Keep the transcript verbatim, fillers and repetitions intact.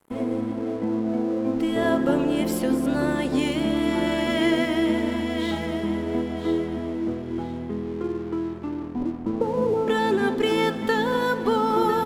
Ты обо мне все знаешь,